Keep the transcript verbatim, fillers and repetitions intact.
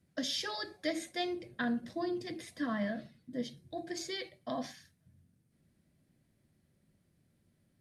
A short, distinct, and pointed style, the opposite of